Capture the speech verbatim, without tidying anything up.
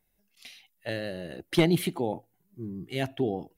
eh, pianificò mh, e attuò